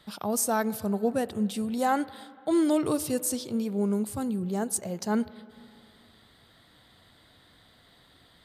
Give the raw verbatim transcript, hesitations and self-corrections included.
Nach Aussagen von Robert und Julian um null Uhr vierzig in die Wohnung von Julians Eltern